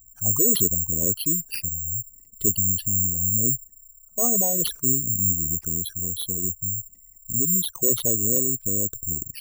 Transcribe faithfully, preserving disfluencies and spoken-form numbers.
How goes it, Uncle Archie? Said I, taking his hand warmly, for I am always free and easy with those who are so with me, and in this course I rarely fail to please.